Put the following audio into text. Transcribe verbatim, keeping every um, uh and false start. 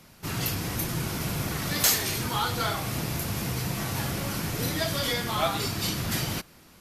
你一個夜晚。